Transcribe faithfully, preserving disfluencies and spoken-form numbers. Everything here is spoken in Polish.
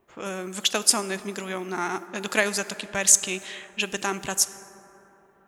wykształconych migrują na, do krajów Zatoki Perskiej, żeby tam pracować.